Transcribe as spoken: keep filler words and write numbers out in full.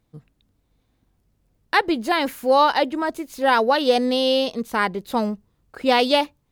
Abidjanfoɔ adwuma titire a wɔyɛ ne ntaadetɔn, kuayɛ,